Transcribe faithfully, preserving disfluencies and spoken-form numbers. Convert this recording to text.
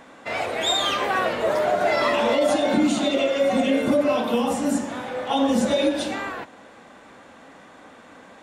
I also appreciate it if we didn't put our glasses on the stage.